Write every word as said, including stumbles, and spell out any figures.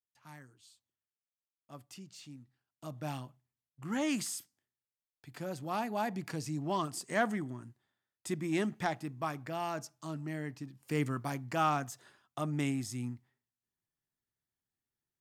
tires of teaching about grace. Because why? Why? Because he wants everyone to be impacted by God's unmerited favor, by God's amazing